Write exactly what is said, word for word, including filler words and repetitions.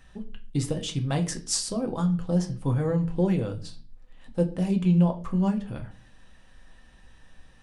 is that she makes it so unpleasant for her employers that they do not promote her.